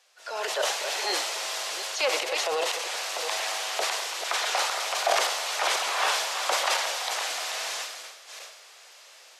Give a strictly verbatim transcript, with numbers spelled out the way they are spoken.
Ricordo. Mm. Siediti, per favore.